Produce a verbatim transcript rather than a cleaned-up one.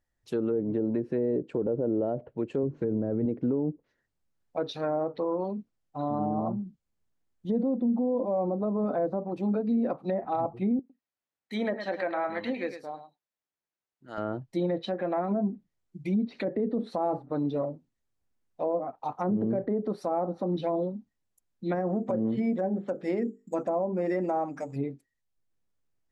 चलो एक जल्दी से छोटा सा लास्ट पूछो, फिर मैं भी निकलूं। अच्छा तो आ, हम्म। ये तो तुमको आ, मतलब ऐसा पूछूंगा कि अपने आप ही तीन अक्षर का नाम है, ठीक है इसका। हाँ। तीन अक्षर का नाम है। बीच कटे तो सास बन जाऊं, और अ- अंत हम्म। कटे तो सार समझाऊं। मैं हूँ हम्म। पक्षी रंग सफेद, बताओ मेरे नाम का भेद।